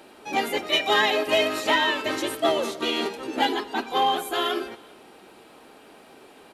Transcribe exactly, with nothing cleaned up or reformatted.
Не запевает девчата частушки, да над покосом